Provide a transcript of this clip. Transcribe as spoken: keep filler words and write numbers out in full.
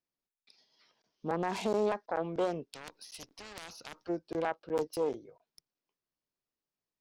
Monaĥeja konvento situas apud la preĝejo.